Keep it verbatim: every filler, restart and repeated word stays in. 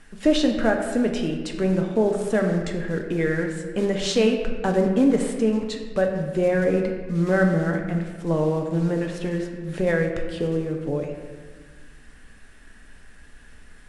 Sufficient proximity to bring the whole sermon to her ears in the shape of an indistinct but varied murmur and flow of the minister's very peculiar voice.